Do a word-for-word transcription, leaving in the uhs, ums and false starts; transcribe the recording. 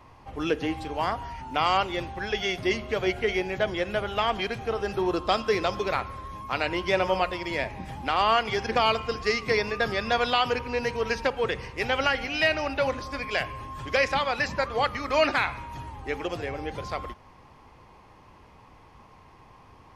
புள்ள ஜெயிச்சிருவான். நான் என் பிள்ளையை ஜெயிக்க வைக்க என்னிடம் என்னவெல்லாம் இருக்கிறது என்று ஒரு தந்தை நம்புகிறான். ஆனா நீங்க நம்ப மாட்டேங்கிறீங்க. நான் எதிர்காலத்தில் ஜெயிக்க என்னிடம் என்னவெல்லாம் இருக்குன்னு இன்னைக்கு ஒரு லிஸ்ட போடு. என்னவெல்லாம் இல்லைன்னு ஒன்ற ஒரு லிஸ்ட் இருக்குல்ல. You guys have a list that what you don't have. என் குடும்பத்தில் எவனுமே பெருசா படி